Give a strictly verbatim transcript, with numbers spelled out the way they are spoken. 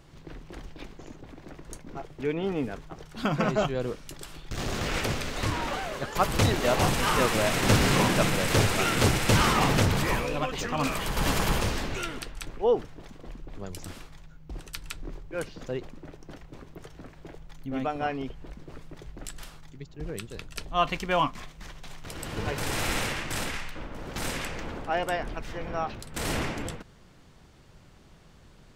あ、よにんになった。一周やる。いや、勝ってんでやばいんですよ、これ。見たこれ。やばい、たまんない。おう。お前もさ。よし、ふたり。にばん側に。敵一人ぐらいいいんじゃない？あ、敵部ワン。はい。あ、やばい、発電が。